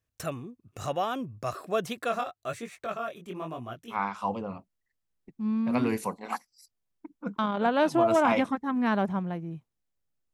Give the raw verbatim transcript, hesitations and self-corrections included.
इत्थं भवान् बह्वधिकः अशिष्टः इति मम मतिः พาเขาไปตลอด อื แล้วก็ลุ ม ยฝนกัน อ๋อแล้วแล้ว ม ช่ อ วง เตอร์ เว ไซ ลาที่ ค์ เขาทำงานเราทำอะไรดี